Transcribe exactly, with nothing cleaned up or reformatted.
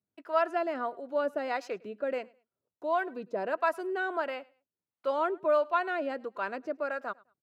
एक वर जालें हांव उबो आसां ह्या शेटीकडेन, कोण विचारपासून ना मरे. तोंड पळोवपा ना ह्या दुकानाचें परत हांव.